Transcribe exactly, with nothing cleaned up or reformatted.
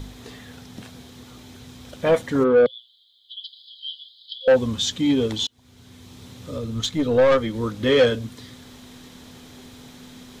After uh, all the mosquitoes, uh, the mosquito larvae were dead,